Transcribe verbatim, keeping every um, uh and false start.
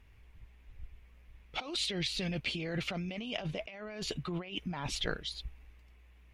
Posters soon appeared from many of the era's great masters.